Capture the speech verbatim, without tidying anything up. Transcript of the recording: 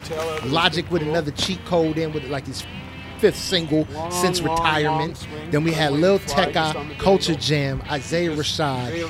Logic with another cheat code in with like his fifth single long, since long, retirement. Long then we had Lil Tecca, Culture Jam, Isaiah Rashad,